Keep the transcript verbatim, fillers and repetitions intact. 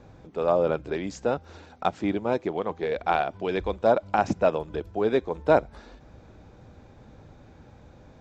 dado de la entrevista, afirma que bueno que ah, puede contar hasta donde puede contar.